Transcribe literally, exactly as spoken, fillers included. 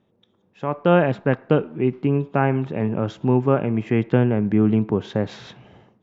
shorter expected waiting times and a smoother administration and billing process